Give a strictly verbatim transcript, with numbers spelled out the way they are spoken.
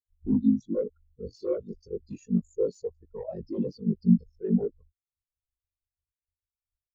Houdin's work preserved the tradition of philosophical idealism within the framework of